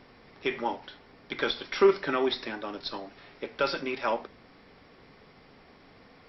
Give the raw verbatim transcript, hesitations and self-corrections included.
It won't, because the truth can always stand on its own. It doesn't need help.